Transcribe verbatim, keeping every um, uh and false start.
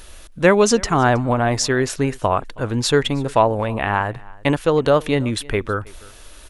There was a time when I seriously thought of inserting the following ad in a Philadelphia newspaper.